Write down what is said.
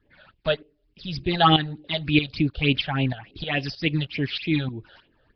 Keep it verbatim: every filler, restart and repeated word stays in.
but he's been on N B A two K China. He has a signature shoe.